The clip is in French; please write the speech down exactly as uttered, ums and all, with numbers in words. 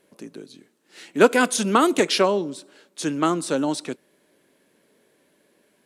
de Dieu. Et là, quand tu demandes quelque chose, tu demandes selon ce que